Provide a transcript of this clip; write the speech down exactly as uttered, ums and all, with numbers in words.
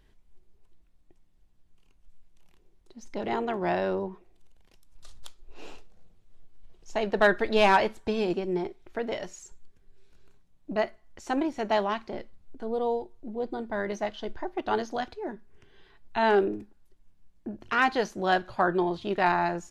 Just go down the row. Save the bird for, yeah, it's big, isn't it, for this? But somebody said they liked it. The little woodland bird is actually perfect on his left ear. Um, I just love cardinals, you guys.